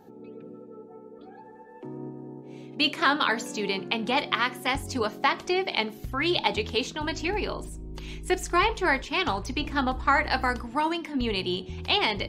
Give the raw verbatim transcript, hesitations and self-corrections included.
Become our student and get access to effective and free educational materials. Subscribe to our channel to become a part of our growing community and